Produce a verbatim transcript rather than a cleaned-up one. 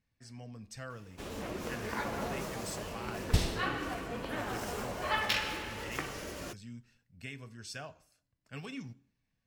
momentarily and how they can survive because you gave of yourself. And when you